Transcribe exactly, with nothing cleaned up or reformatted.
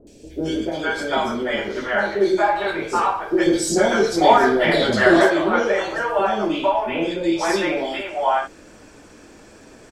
This doesn't make America. It's actually the opposite. This is more advanced America because they realize the phony when they see one.